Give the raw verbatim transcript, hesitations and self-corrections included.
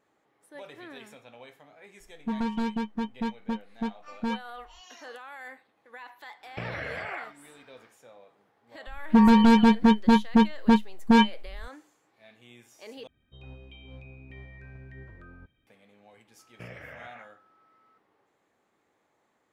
Like, what if hmm. he takes something away from it? He's getting actually getting way better now. But well, Hadar, Raphael, yes. He really does excel at well. Hadar has been telling him to check it, which means quiet down. And he's and he thing anymore. He just gives me a frown or